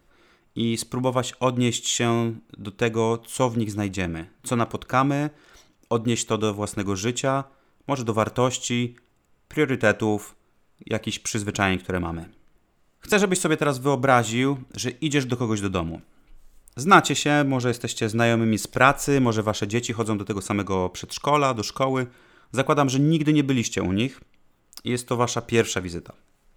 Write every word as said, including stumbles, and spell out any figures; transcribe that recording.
i spróbować odnieść się do tego, co w nich znajdziemy, co napotkamy, odnieść to do własnego życia, może do wartości, priorytetów, jakichś przyzwyczajeń, które mamy. Chcę, żebyś sobie teraz wyobraził, że idziesz do kogoś do domu. Znacie się, może jesteście znajomymi z pracy, może wasze dzieci chodzą do tego samego przedszkola, do szkoły. Zakładam, że nigdy nie byliście u nich i jest to wasza pierwsza wizyta.